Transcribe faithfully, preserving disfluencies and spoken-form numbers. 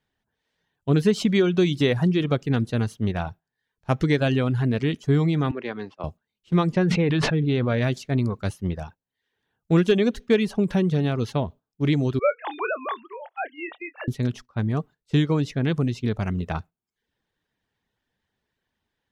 어느새 십이월도 이제 한 주일밖에 남지 않았습니다. 바쁘게 달려온 한 해를 조용히 마무리하면서 희망찬 새해를 설계해봐야 할 시간인 것 같습니다. 오늘 저녁은 특별히 성탄 전야로서 우리 모두가 경건한 마음으로 아기 예수의 탄생을 축하하며 즐거운 시간을 보내시길 바랍니다.